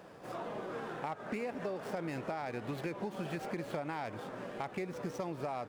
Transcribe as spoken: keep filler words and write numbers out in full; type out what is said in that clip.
A perda orçamentária dos recursos discricionários, aqueles que são usados